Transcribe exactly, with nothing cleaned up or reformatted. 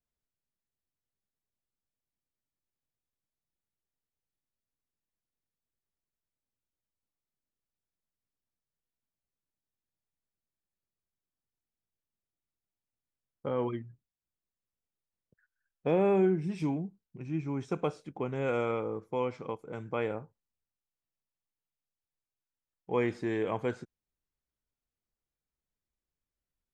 Euh, oui. Euh, j'y joue. J'y joue. Je sais pas si tu connais euh, Forge of Empire. Oui, c'est en fait, c'est